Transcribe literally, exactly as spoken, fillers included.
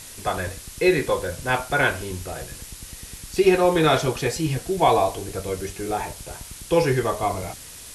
eritoten näppärän hintainen. Siihen ominaisuuksia, siihen kuvalaatuun, mitä toi pystyy lähettämään. Tosi hyvä kamera.